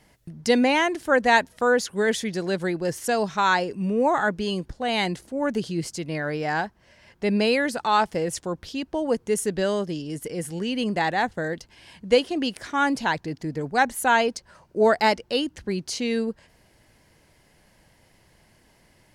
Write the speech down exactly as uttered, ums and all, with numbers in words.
Demand for that first grocery delivery was so high, more are being planned for the Houston area. The mayor's office for people with disabilities is leading that effort. They can be contacted through their website or at eight three two